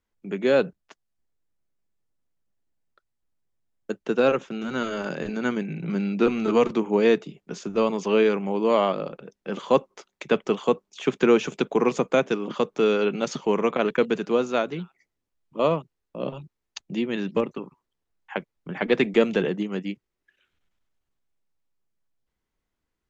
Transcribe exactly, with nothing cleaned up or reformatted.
بجد. انت تعرف ان انا ان انا من من ضمن برضه هواياتي، بس ده وانا صغير، موضوع الخط، كتابة الخط. شفت لو شفت الكراسة بتاعت الخط، النسخ والرقعة اللي كانت بتتوزع دي. اه. اه. دي من برضه حاج... من الحاجات الجامدة القديمة دي.